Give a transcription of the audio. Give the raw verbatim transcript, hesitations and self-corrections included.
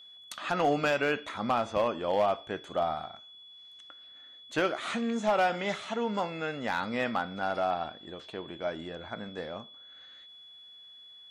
한 오매를 담아서 여호와 앞에 두라. 즉 한 사람이 하루 먹는 양의 만나라, 이렇게 우리가 이해를 하는데요.